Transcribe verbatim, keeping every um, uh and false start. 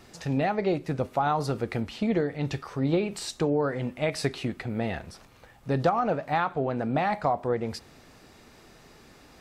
To navigate through the files of a computer and to create, store, and execute commands. The dawn of Apple and the Mac operating system